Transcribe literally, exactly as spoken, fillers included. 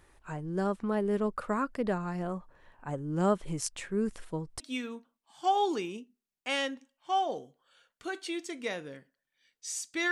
I love my little crocodile. I love his truthful. You holy and whole. Put you together. Spirit.